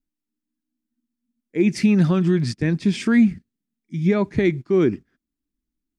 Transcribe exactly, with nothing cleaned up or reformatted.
eighteen hundreds dentistry? Yeah, okay, good.